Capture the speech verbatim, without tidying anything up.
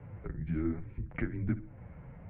gdzie Kevin De